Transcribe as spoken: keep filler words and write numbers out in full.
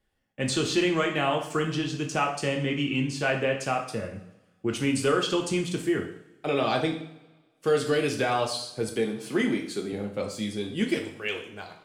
And so sitting right now, fringes of the top ten, maybe inside that top ten, which means there are still teams to fear. I don't know. I think for as great as Dallas has been in three weeks of the N F L season, you can really knock